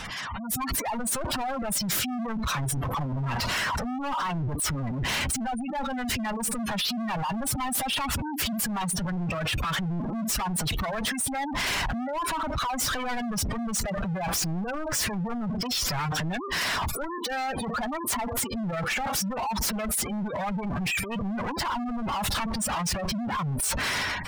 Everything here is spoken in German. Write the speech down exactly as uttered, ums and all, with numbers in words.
Und das macht sie alles so toll, dass sie viele Preise bekommen hat. Um nur einige zu nennen. Sie war Siegerin und Finalistin verschiedener Landesmeisterschaften, Vizemeisterin im deutschsprachigen U zwanzig Poetry Slam, mehrfache Preisträgerin des Bundeswettbewerbs Lyrics für junge Dichterinnen und äh, ihr Können zeigt sie in Workshops, so auch zuletzt in Georgien und Schweden, unter anderem im Auftrag des Auswärtigen Amts.